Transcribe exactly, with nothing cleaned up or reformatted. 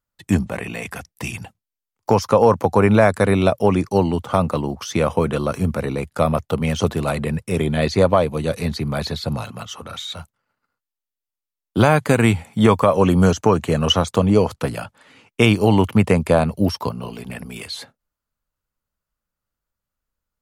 ympärileikattiin. Koska orpokodin lääkärillä oli ollut hankaluuksia hoidella ympärileikkaamattomien sotilaiden erinäisiä vaivoja ensimmäisessä maailmansodassa. Lääkäri, joka oli myös poikien osaston johtaja, ei ollut mitenkään uskonnollinen mies.